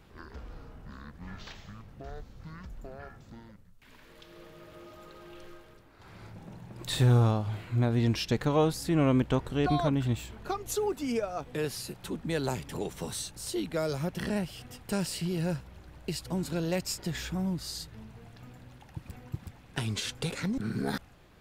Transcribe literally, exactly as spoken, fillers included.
Tja, mehr wie den Stecker rausziehen oder mit Doc reden Doc, kann ich nicht. Komm zu dir! Es tut mir leid, Rufus. Seagull hat recht. Das hier ist unsere letzte Chance. Ein Stecker?